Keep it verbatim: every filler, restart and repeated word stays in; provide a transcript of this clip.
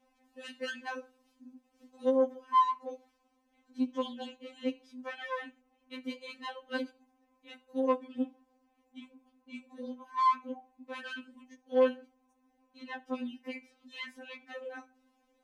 Ila